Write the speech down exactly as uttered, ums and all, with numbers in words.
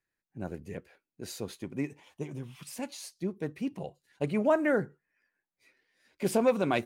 Another dip. This is so stupid. They, they, they're such stupid people. Like, you wonder, because some of them, I